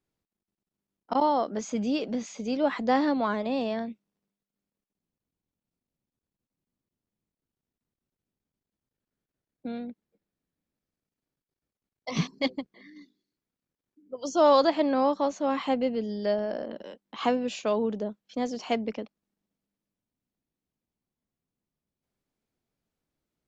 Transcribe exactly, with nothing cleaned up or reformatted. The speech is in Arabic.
اه، بس دي بس دي لوحدها معاناة يعني. مم. بص، هو واضح ان هو خلاص هو حابب ال حابب الشعور ده، في ناس بتحب كده.